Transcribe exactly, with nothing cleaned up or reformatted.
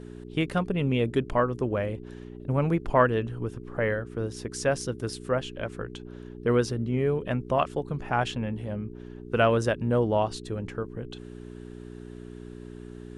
He accompanied me a good part of the way, and when we parted with a prayer for the success of this fresh effort, there was a new and thoughtful compassion in him that I was at no loss to interpret.